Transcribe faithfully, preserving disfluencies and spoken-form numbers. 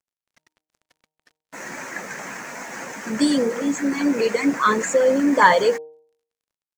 The Englishman didn't answer him directly.